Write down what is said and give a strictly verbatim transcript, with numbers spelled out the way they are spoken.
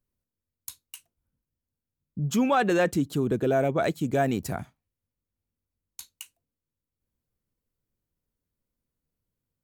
Juma'a da za ta yi kyau daga Laraba ake gane ta.